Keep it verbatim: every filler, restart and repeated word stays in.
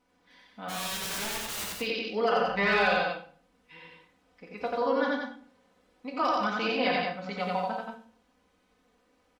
Si ular ya, kita turun lah. Ini kok masih ini ya, masih jangkau kan?